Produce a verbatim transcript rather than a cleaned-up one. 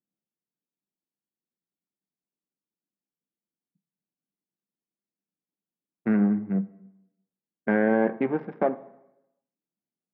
Uhum. É, e você sabe.